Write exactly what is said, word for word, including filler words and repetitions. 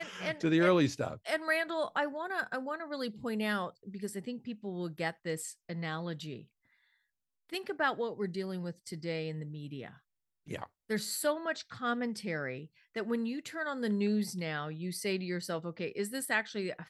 and, to the and, early stuff. And Randall, I want to, I want to really point out, because I think people will get this analogy. Think about what we're dealing with today in the media. Yeah. There's so much commentary that when you turn on the news now, you say to yourself, okay, is this actually a